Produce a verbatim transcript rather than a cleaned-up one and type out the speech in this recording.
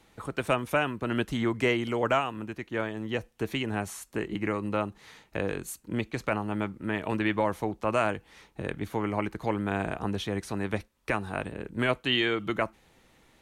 sjuttiofem fem på nummer tio Gaylord Am, det tycker jag är en jättefin häst i grunden. Eh, mycket spännande med, med, om det blir barfota där. Eh, vi får väl ha lite koll med Anders Eriksson i veckan här. Möter ju Bugatti.